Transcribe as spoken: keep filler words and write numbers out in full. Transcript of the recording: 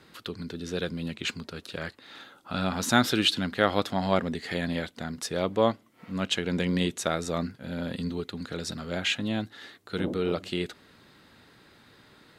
fotók, mint hogy az eredmények is mutatják. Ha, ha számszerűsítenem kell, hatvanharmadik helyen értem célba, nagyságrendileg négyszázan indultunk el ezen a versenyen, körülbelül a két